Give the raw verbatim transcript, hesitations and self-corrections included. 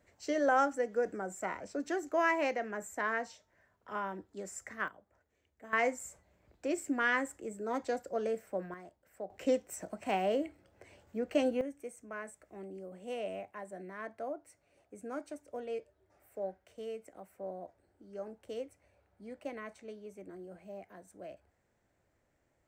She loves a good massage. So just go ahead and massage um, your scalp. Guys, this mask is not just only for my for kids, okay? You can use this mask on your hair as an adult. It's not just only for kids or for young kids. You can actually use it on your hair as well.